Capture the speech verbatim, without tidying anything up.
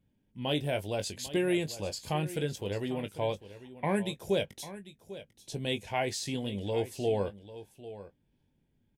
might have less experience, less confidence, whatever you want to call it, aren't equipped to make high ceiling, low floor